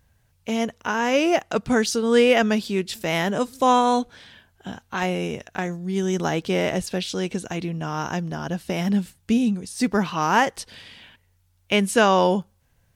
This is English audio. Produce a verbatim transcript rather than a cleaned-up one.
And I personally am a huge fan of fall. Uh, I I really like it, especially because I do not, I'm not a fan of being super hot. And so